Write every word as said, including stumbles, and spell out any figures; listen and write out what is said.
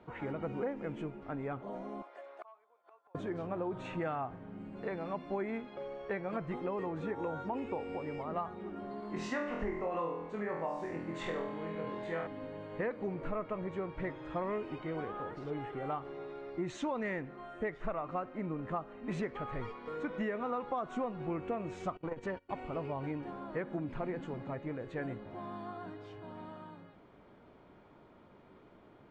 Khi là cái tụi em em chú anh em chuyện ngang lâu chia em ngang bôi em ngang dịch lâu lâu dịch lâu mang tổ của nhiều mà là一些不听到了，这边话是一切都没得东西。हे cùng thara trang hi chuan phek thar i keu le to lo hi la i suanen phek thara khat inun kha i jek tha thei chu tianga lalpa chuan bultan sak le che a phala wangin he kum thari chuan kai ti le che ni